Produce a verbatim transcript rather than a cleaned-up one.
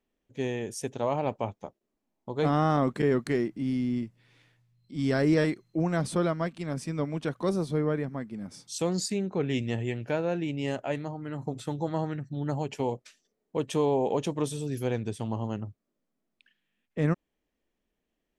que se trabaja la pasta. ¿Ok? Ah, ok, ok. ¿Y, y ahí hay una sola máquina haciendo muchas cosas o hay varias máquinas? Son cinco líneas y en cada línea hay más o menos, como- son como más o menos como unas ocho, ocho, ocho procesos diferentes, son más o menos. En